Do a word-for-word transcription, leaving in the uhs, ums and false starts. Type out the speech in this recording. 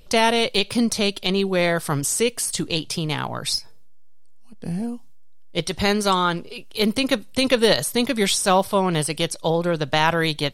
At it, it can take anywhere from six to eighteen hours. What the hell? It depends on, and think of think of this. Think of your cell phone as it gets older, the battery gets